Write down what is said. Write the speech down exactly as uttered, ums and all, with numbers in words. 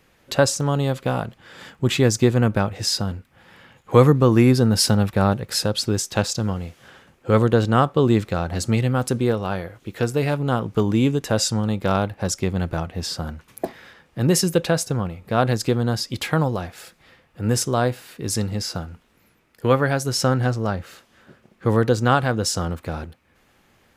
testimony of God, which he has given about his Son. Whoever believes in the Son of God accepts this testimony. Whoever does not believe God has made him out to be a liar, because they have not believed the testimony God has given about his Son. And this is the testimony. God has given us eternal life, and this life is in his Son. Whoever has the Son has life. Whoever does not have the Son of God